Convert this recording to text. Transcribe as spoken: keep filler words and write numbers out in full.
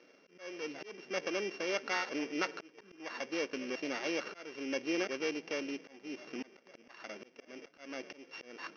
مثلا سيقع نقل كل الوحدات الصناعية خارج المدينة، وذلك لتنظيف منطقة البحر، هذيك منطقة ما كانت الحق